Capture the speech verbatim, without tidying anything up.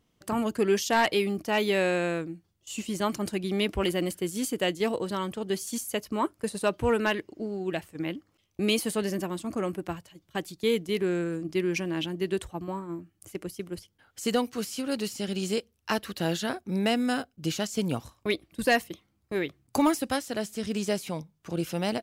Attendre que le chat ait une taille euh, suffisante, entre guillemets, pour les anesthésies, c'est-à-dire aux alentours de six à sept mois, que ce soit pour le mâle ou la femelle. Mais ce sont des interventions que l'on peut pratiquer dès le, dès le jeune âge, hein. Dès deux à trois mois, hein, c'est possible aussi. C'est donc possible de stériliser à tout âge, même des chats seniors? Oui, tout à fait. Oui, oui. Comment se passe la stérilisation pour les femelles